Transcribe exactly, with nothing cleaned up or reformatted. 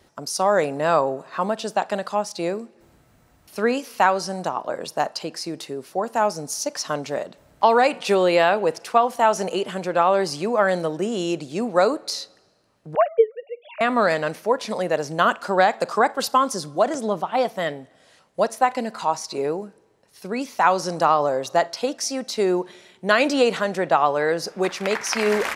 I'm sorry, no. How much is that gonna cost you? three thousand dollars. That takes you to four thousand six hundred dollars. All right, Julia, with twelve thousand eight hundred dollars, you are in the lead. You wrote, what is the Decameron? Unfortunately, that is not correct. The correct response is, what is Leviathan? What's that gonna cost you? three thousand dollars. That takes you to nine thousand eight hundred dollars, which makes you